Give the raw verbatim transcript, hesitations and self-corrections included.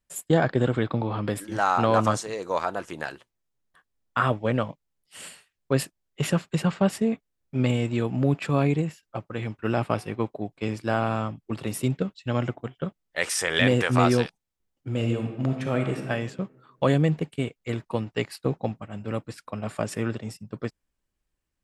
bestia. ¿A qué te refieres con Gohan bestia? La, No, la no es. fase de Gohan al final. Ah, bueno, pues esa, esa fase me dio mucho aires a, por ejemplo, la fase de Goku, que es la Ultra Instinto, si no mal recuerdo. Me, Excelente me fase. dio, me dio mucho aires a eso. Obviamente que el contexto, comparándola pues con la fase de Ultra Instinto, pues